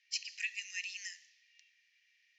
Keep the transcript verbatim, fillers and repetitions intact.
Прыгай, Марина.